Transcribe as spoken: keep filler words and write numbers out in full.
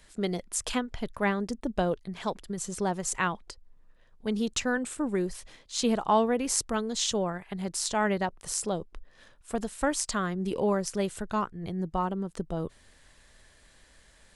minutes, Kemp had grounded the boat and helped Missus Levis out. When he turned for Ruth, she had already sprung ashore and had started up the slope. For the first time, the oars lay forgotten in the bottom of the boat.